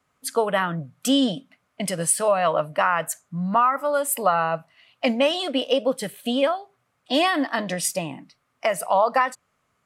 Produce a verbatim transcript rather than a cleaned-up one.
Let's go down deep into the soil of God's marvelous love, and may you be able to feel and understand, as all God's